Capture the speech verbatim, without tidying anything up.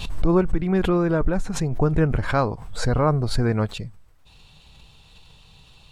Todo el perímetro de la plaza se encuentra enrejado, cerrándose de noche.